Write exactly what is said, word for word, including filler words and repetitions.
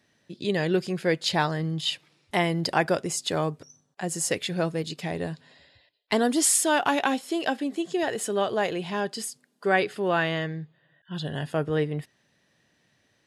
you know, looking for a challenge, and I got this job as a sexual health educator. And I'm just so, I, I think I've been thinking about this a lot lately, how just grateful I am. I don't know if I believe in